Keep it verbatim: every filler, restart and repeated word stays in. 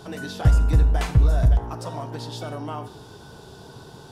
Niggas shiesty, get it back in blood. I told my bitch to shut her mouth.